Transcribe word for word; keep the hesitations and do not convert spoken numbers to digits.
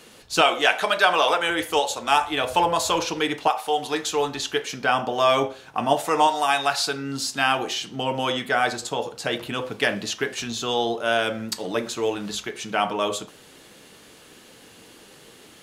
So yeah, comment down below, let me know your thoughts on that. You know, follow my social media platforms, links are all in the description down below. I'm offering online lessons now, which more and more you guys are talk, taking up. Again, descriptions all, um, or links are all in the description down below. So